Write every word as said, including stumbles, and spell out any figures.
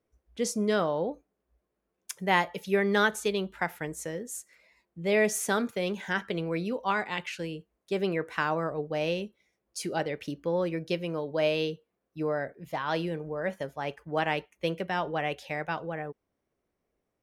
just know that if you're not stating preferences, there's something happening where you are actually giving your power away to other people. You're giving away your value and worth of like what I think about, what I care about, what I